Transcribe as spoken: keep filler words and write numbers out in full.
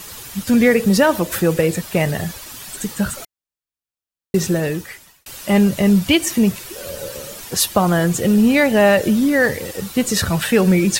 toen leerde ik mezelf ook veel beter kennen. Dat ik dacht, oh, dit is leuk. En, en dit vind ik uh, spannend. En hier, uh, hier, dit is gewoon veel meer iets